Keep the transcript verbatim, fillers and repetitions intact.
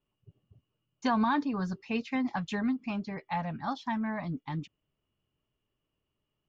Del Monte was a patron of German painter Adam Elsheimer and Andreas.